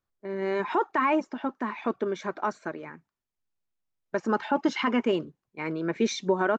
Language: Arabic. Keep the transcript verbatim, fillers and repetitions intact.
آه، حط، عايز تحط حط، مش هتأثر يعني. بس ما تحطش حاجة تاني، يعني مفيش بهارات